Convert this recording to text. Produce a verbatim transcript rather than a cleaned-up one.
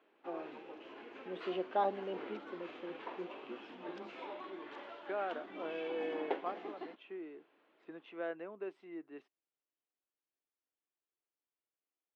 Ah, não seja carne nem pizza, né? Que você curte pizza, mas... Cara, é, particularmente, se não tiver nenhum desse, desse